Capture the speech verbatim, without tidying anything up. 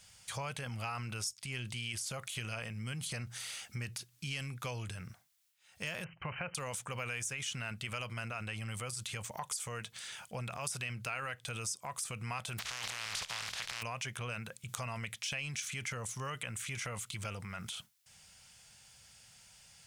Heute im Rahmen des D L D Circular in München mit Ian Golden. Er ist Professor of Globalization and Development an der University of Oxford und außerdem Director des Oxford Martin Programs on Technological and Economic Change, Future of Work and Future of Development.